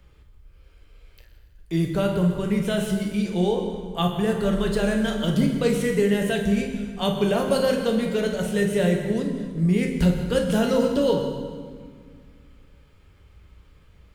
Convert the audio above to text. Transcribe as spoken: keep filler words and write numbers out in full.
एका कंपनीचा सीईओ आपल्या कर्मचाऱ्यांना अधिक पैसे देण्यासाठी आपला पगार कमी करत असल्याचे ऐकून मी थक्कच झालो होतो.